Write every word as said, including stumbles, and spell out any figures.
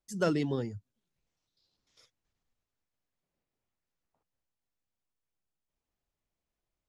da Alemanha.